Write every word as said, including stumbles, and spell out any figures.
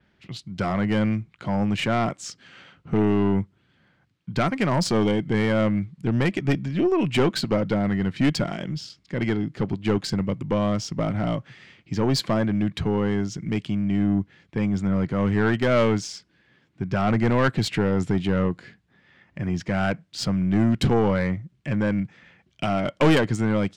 just Donegan calling the shots. Who Donegan also they they um they're making they, they do little jokes about Donegan a few times. Got to get a couple jokes in about the boss, about how he's always finding new toys and making new things, and they're like, oh, here he goes, the Donegan Orchestra, as they joke, and he's got some new toy, and then uh, oh yeah, because then they're like,